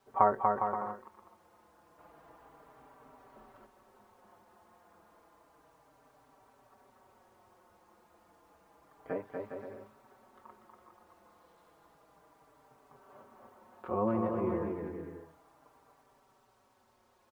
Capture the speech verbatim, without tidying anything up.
Part, part, part. Okay, okay, okay. Following the leader.